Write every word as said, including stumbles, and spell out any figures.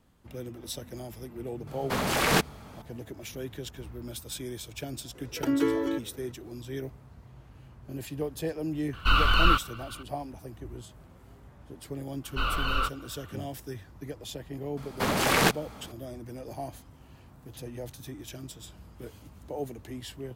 Playing about the second half, I think we'd hold the ball. I could look at my strikers because we missed a series of chances, good chances at a key stage at one zero. And if you don't take them, you, you get punished, and that's what's happened. I think it was, was it twenty-one, twenty-two minutes into the second half, they, they get the second goal, but they're in the box. I don't think they've been at the half. But uh, you have to take your chances. But, but over the piece, we're